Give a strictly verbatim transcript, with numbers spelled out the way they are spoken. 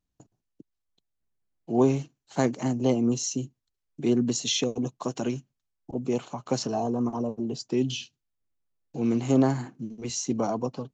وفجأة نلاقي ميسي بيلبس الشال القطري وبيرفع كأس العالم على الستيج، ومن هنا ميسي بقى بطل